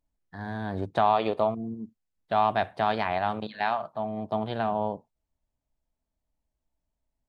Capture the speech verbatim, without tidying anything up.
อ่าอยู่จออยู่ตรงจอแบบจอใหญ่เรามีแล้วตรงตรงที่เรา